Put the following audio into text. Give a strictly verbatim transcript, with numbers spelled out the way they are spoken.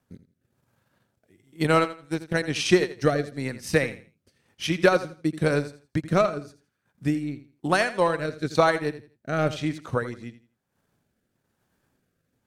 You know, this kind of shit drives me insane. She doesn't because because the landlord has decided, oh, she's crazy.